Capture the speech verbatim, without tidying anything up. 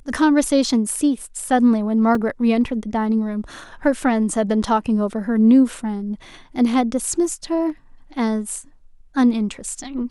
The conversation ceased suddenly when Margaret re-entered the dining room. Her friends had been talking over her new friend and had dismissed her as uninteresting.